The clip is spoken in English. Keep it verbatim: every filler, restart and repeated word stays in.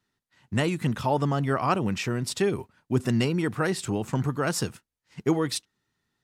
Now you can call them on your auto insurance too with the Name Your Price tool from Progressive. It works